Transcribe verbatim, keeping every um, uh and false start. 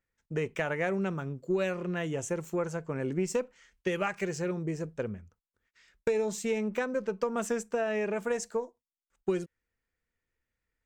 de cargar una mancuerna y hacer fuerza con el bíceps, te va a crecer un bíceps tremendo. Pero si en cambio te tomas este refresco, pues